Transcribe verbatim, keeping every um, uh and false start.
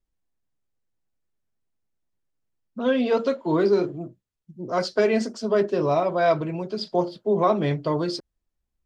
Não, e outra coisa, a experiência que você vai ter lá vai abrir muitas portas por lá mesmo. Talvez